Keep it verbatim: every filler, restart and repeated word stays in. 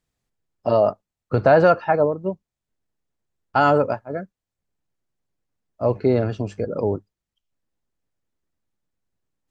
اه كنت عايز اقول لك حاجه برضو. انا عايز اقول لك حاجه. اوكي مفيش مشكله، اقول.